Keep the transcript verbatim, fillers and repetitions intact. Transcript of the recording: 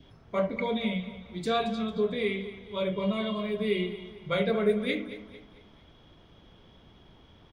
పట్టుకొని విచారించడంతోటి వారి పన్నాగం అనేది బయటపడింది.